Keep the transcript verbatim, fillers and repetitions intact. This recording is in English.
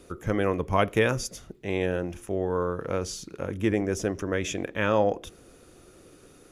for coming on the podcast and for us uh, getting this information out